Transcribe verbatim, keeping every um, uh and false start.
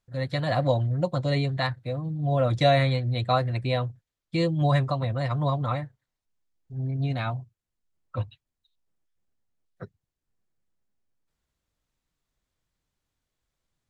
Để cho nó đỡ buồn lúc mà tôi đi không ta, kiểu mua đồ chơi hay này, này coi này kia không, chứ mua thêm con mèo nó thì không nuôi không nổi á. như, như nào. Còn-